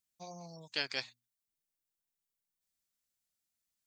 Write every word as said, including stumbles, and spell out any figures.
Oh, oke oke.